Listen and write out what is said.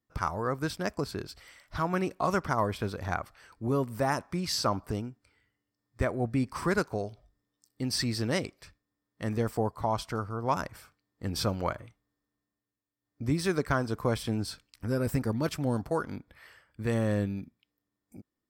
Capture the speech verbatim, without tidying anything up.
power of this necklace is. How many other powers does it have? Will that be something that will be critical in season eight and therefore cost her her life in some way? These are the kinds of questions that I think are much more important than